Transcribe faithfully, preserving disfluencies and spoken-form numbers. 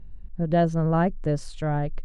who doesn't like this strike.